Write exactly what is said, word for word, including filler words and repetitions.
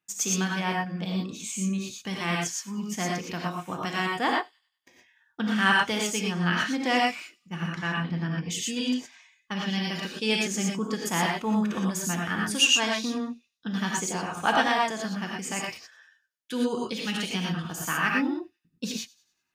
Thema werden, wenn ich sie nicht bereits frühzeitig darauf vorbereite. Und habe deswegen am Nachmittag, wir haben gerade miteinander gespielt, habe ich mir dann gedacht, okay, jetzt ist ein guter Zeitpunkt, um das mal anzusprechen, und habe sie darauf vorbereitet und habe gesagt, du, ich möchte gerne noch was sagen. Ich